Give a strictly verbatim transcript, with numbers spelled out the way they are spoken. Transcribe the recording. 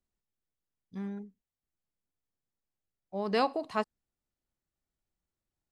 음. 어, 내가 꼭 다시,